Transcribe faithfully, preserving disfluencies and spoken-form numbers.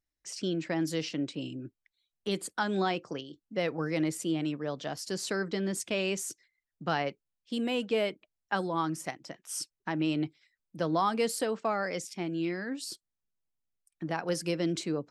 sixteen transition team, it's unlikely that we're going to see any real justice served in this case, but he may get a long sentence. I mean, the longest so far is ten years. That was given to a